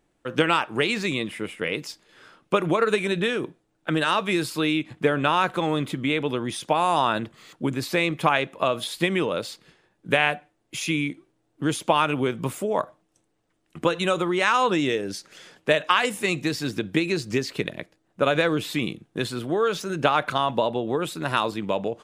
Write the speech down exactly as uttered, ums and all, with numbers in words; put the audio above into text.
They're not raising interest rates, but what are they going to do? I mean, obviously, they're not going to be able to respond with the same type of stimulus that she responded with before. But, you know, the reality is that I think this is the biggest disconnect that I've ever seen. This is worse than the dot-com bubble, worse than the housing bubble,